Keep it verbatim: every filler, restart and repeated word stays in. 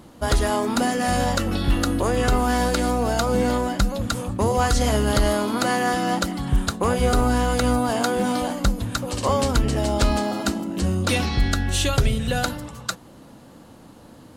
Yeah, show me love.